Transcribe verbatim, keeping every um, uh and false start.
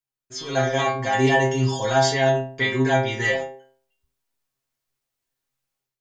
Venezuelarra gariarekin jolasean Perura bidea.